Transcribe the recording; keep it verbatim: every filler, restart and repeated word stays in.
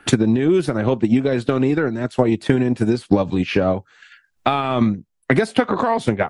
to the news, and I hope that you guys don't either, and that's why you tune into this lovely show. Um, I guess Tucker Carlson got